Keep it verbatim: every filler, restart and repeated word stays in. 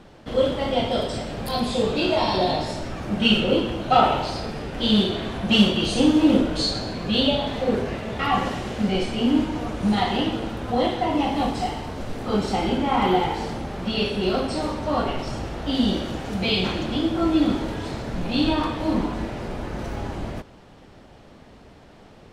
Puerta de Atocha, amb sortida a les divuit hores i vint-i-cinc minuts. Vía U. A. Destino Madrid, Puerta de Atocha, con salida a las dieciocho horas y veinticinco minutos. Vía uno.